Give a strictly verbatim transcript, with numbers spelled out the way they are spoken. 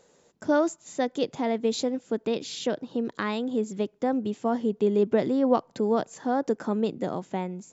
Closed circuit television footage showed him eyeing his victim before he deliberately walked towards her to commit the offence